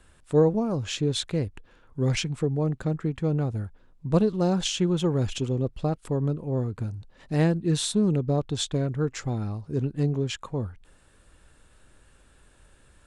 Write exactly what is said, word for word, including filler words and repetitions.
For a while she escaped, rushing from one country to another, but at last she was arrested on a platform in Oregon, and is soon about to stand her trial in an English court.